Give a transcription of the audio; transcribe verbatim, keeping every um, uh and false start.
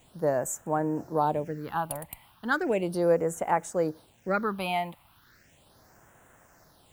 this, one rod over the other. Another way to do it is to actually rubber band